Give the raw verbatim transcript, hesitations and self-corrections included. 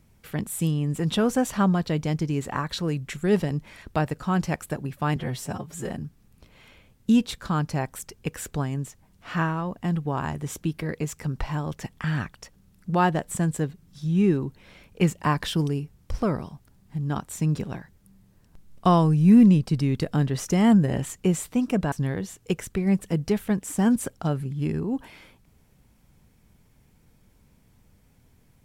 different scenes and shows us how much identity is actually driven by the context that we find ourselves in. Each context explains how and why the speaker is compelled to act, why that sense of you is actually plural and not singular. All you need to do to understand this is think about listeners experience a different sense of you